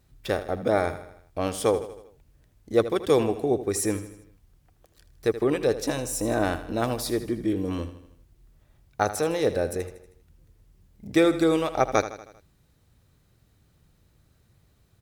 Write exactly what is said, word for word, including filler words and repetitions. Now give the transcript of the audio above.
twa abɛ a ɔnsɔw. Yɛpotɔw mako wɔ posem. Tapuro no da kyɛnsee a n'ahosuo yɛ bibiri no mu. Ater no yɛ dadze. Gewgew no apak.